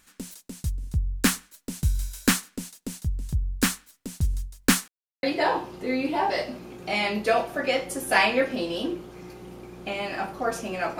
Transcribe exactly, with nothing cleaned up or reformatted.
There you go. There you have it. And don't forget to sign your painting. And of course hang it up